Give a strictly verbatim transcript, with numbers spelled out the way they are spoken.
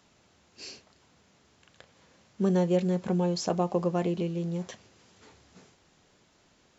мы наверное про мою собаку говорили или нет